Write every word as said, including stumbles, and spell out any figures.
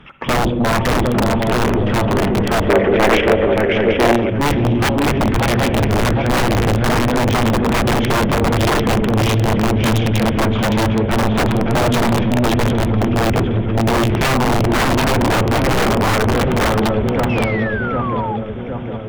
closed markets and also recovery, recovery, protection, protection, protection,